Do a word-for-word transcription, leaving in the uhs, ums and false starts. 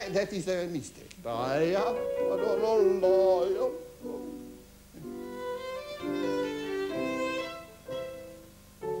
Dat is een mysterie.